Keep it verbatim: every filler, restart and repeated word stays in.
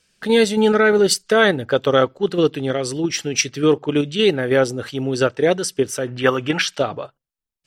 Князю не нравилась тайна, которая окутывала эту неразлучную четверку людей, навязанных ему из отряда спецотдела Генштаба.